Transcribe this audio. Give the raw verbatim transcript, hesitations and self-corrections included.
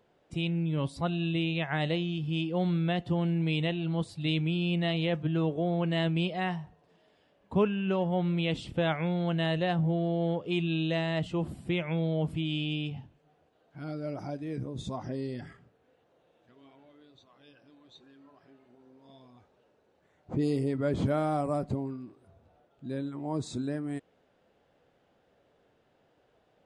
يصلي عليه أمة من المسلمين يبلغون مئة كلهم يشفعون له إلا شفعوا فيه. هذا الحديث الصحيح كما هو في صحيح مسلم رحمه الله فيه بشارة للمسلم